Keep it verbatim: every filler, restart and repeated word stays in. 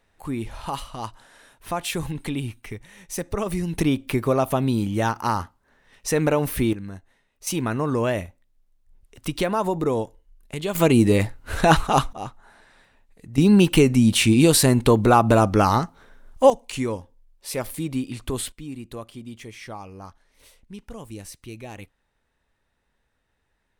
Qui, haha, faccio un click. Se provi un trick con la famiglia, ah, sembra un film. Sì, ma non lo è. Ti chiamavo bro, e già fa ride. Dimmi che dici, io sento bla bla bla. Occhio, se affidi il tuo spirito a chi dice scialla. Mi provi a spiegare